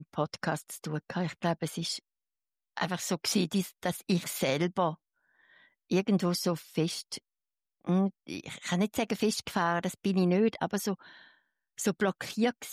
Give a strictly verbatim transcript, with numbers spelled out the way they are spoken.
Podcast zu tun gehabt. Ich glaube, es ist einfach so gewesen, dass ich selber irgendwo so fest, ich kann nicht sagen festgefahren, das bin ich nicht, aber so, so blockiert